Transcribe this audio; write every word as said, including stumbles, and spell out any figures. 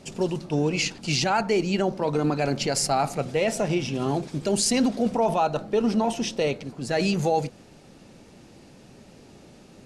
Os produtores que já aderiram ao programa Garantia Safra dessa região, então sendo comprovada pelos nossos técnicos, aí envolve